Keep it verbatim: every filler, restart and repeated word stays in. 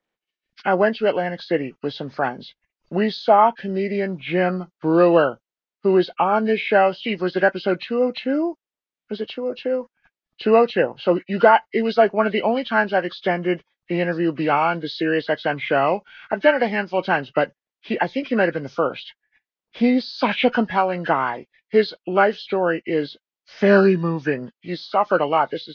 I went to Atlantic City with some friends. We saw comedian Jim Breuer, who is on this show. Steve, was it episode two oh two? Was it two oh two? two oh two. So you got, it was like one of the only times I've extended the interview beyond the SiriusXM show. I've done it a handful of times, but he, I think he might have been the first. He's such a compelling guy. His life story is very moving. He's suffered a lot. This is